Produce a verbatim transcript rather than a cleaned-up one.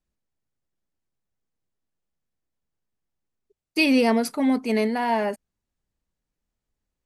Sí, digamos como tienen las,